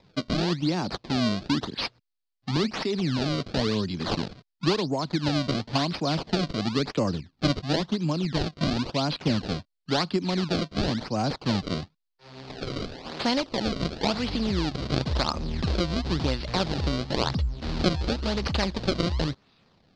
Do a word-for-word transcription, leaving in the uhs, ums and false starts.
Download the app for premium features. Make saving money a priority this year. Go to rocketmoney.com slash cancel to get started. That's rocketmoney.com slash cancel. rocketmoney.com slash cancel. Planet seven is everything you need to be strong, so you can give everything you've got. Complete light extractor and